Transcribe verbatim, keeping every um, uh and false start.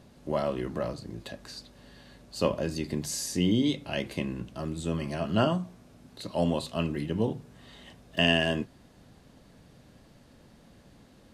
while you're browsing the text. So as you can see, I can, I'm zooming out now. It's almost unreadable. And